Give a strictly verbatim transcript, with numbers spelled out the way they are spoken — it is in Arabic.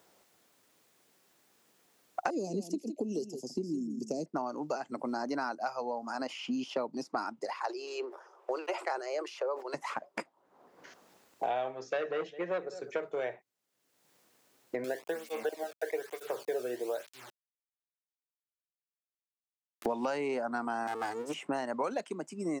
أيوه، هنفتكر كل التفاصيل بتاعتنا وهنقول بقى إحنا كنا قاعدين على القهوة ومعانا الشيشة وبنسمع عبد الحليم ونحكي عن أيام الشباب ونضحك. آه مستعد أعيش كده بس بشرط واحد، إنك تفضل دايما فاكر كل تفصيلة زي دلوقتي. والله أنا ما ما عنديش مانع، باقول لك إيه، ما تيجي